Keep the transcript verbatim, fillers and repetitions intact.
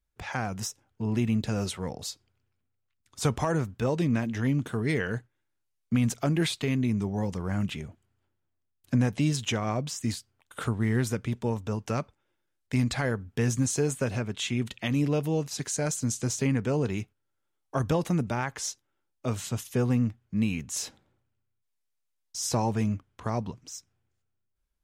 paths leading to those roles. So part of building that dream career means understanding the world around you, and that these jobs, these careers that people have built up, the entire businesses that have achieved any level of success and sustainability are built on the backs of fulfilling needs, solving problems.